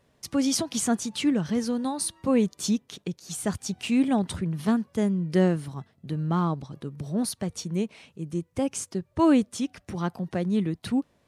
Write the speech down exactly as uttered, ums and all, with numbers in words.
Exposition qui s'intitule Résonance poétique et qui s'articule entre une vingtaine d'œuvres de marbre, de bronze patiné et des textes poétiques pour accompagner le tout.